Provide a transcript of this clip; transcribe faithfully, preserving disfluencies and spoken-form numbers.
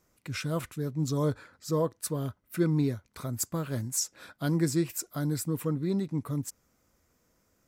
geschärft werden soll, sorgt zwar für mehr Transparenz. Angesichts eines nur von wenigen Konzernen